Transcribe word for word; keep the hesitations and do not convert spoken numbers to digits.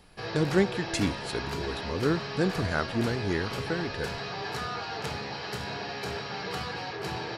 "Now drink your tea," said the boy's mother, "then perhaps you may hear a fairy tale."